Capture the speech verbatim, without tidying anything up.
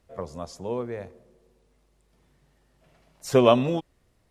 празднословие, целомудрие,